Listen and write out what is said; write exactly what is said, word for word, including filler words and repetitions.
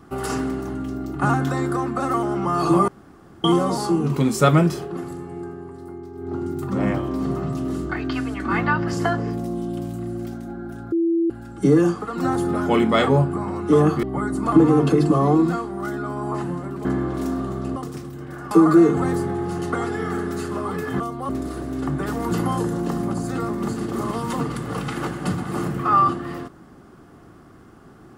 I think I'm better on my heart. twenty-seventh? Damn. Are you keeping your mind off of stuff? Yeah. Holy Bible? Yeah. Making a pace my own. Feel good. Oh.